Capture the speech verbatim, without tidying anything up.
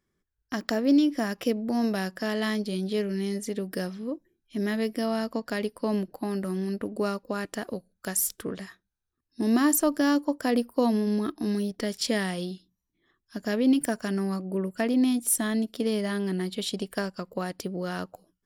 Akabinika ak'ebbumba aka langi enjeru n'enzirugavu emabega waako kaliko omukondo omuntu gw'akwata okukasitula. Mu maaso gaako kaliko omumwa omuyitacaayi. Akabinika kano waggulu kalina ekisaanikira era nga nakyo kiriko akakwatibwako.